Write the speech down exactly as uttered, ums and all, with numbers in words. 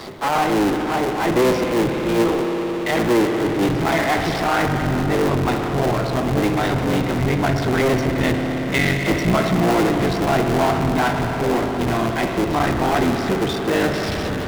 I, I, I basically feel every, the entire exercise in the middle of my core. So I'm hitting my oblique, I'm hitting my serratus a bit, and it's much more than just like walking back and forth, you know. I keep my body super stiff,